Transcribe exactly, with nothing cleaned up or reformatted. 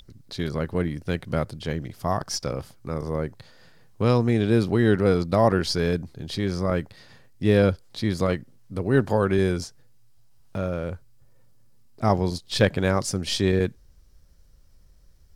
she was like, what do you think about the Jamie Foxx stuff? And I was like, well, I mean, it is weird what his daughter said. And she was like, yeah. She was like, the weird part is, uh, I was checking out some shit